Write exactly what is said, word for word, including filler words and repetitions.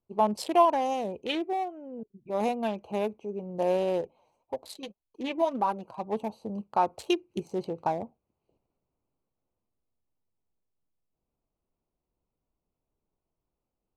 이번 칠월에 일본 여행을 계획 중인데 혹시 일본 많이 가보셨으니까 팁 있으실까요?